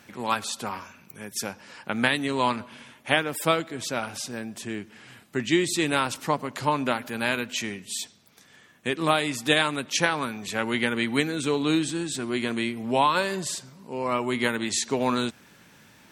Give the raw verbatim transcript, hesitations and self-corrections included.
lifestyle. It's a, a manual on how to focus us and to produce in us proper conduct and attitudes. It lays down the challenge. Are we going to be winners or losers? Are we going to be wise or are we going to be scorners?